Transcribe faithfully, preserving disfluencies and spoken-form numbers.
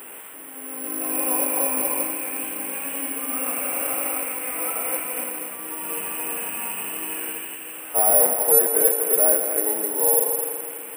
Hi, I'm Corey Vick, and I am singing the role